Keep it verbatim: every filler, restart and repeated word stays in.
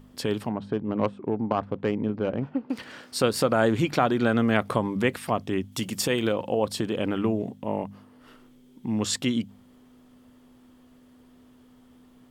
tale for mig selv, men også åbenbart for Daniel der, ikke? så, så der er jo helt klart et eller andet med at komme væk fra det digitale over til det analoge, og måske